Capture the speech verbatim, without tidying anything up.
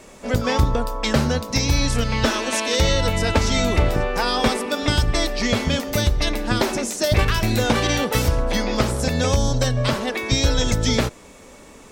Remember in the days when I was scared to touch you, how I spent my day dreaming when and how to say I love you. You must have known that I had feelings deep.